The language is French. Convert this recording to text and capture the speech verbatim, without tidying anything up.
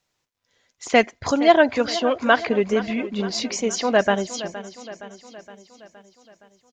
Cette première incursion marque le début d'une succession d'apparitions.